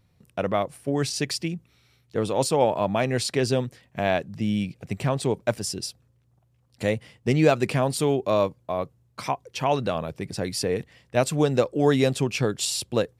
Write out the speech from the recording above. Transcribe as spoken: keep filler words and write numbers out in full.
at about four sixty. There was also a, a minor schism at the, at the Council of Ephesus. Okay, then you have the Council of uh, Chalcedon, I think is how you say it. That's when the Oriental Church split.